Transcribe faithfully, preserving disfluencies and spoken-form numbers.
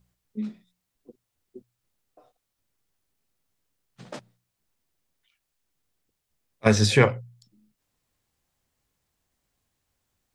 Ah, c'est sûr.